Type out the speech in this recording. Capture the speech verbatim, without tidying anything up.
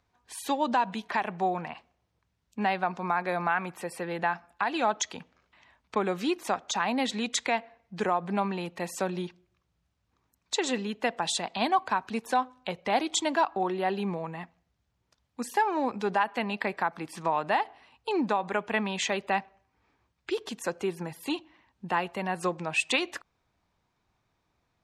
Soda bikarbone. Naj vam pomagajo mamice, seveda, ali očki. Polovico čajne žličke drobno mlete soli. Če želite, pa še eno kapljico eteričnega olja limone. Vsemu dodate nekaj kapljic vode in dobro premešajte. Pikico te zmesi dajte na zobno ščetko